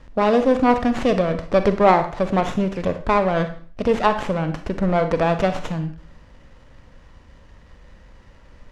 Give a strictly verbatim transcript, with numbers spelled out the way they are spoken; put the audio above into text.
While it is not considered that the broth has much nutritive power, it is excellent to promote the digestion.